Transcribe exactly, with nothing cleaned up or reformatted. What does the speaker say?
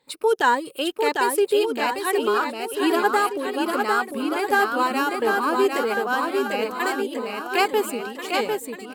રાજપૂતાઈ એક કેપેસિટી મેથડમાં ઇરાદાપૂર્વકના ભિન્નતા દ્વારા પ્રભાવિત રહેવાની મેથડની કેપેસિટી છે.